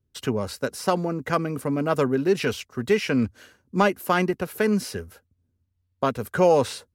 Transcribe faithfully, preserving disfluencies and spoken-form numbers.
to us that someone coming from another religious tradition might find it offensive. But, of course,